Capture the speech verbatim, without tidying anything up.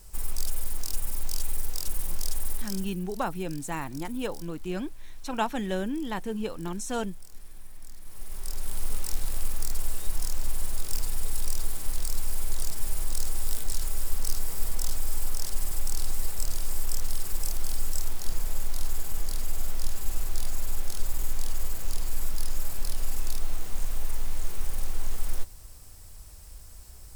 Hàng nghìn mũ bảo hiểm giả nhãn hiệu nổi tiếng, trong đó phần lớn là thương hiệu nón Sơn.